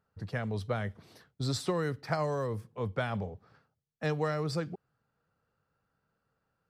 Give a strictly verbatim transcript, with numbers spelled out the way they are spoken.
to Campbell's Bank. It was the story of Tower of, of Babel, and where I was like,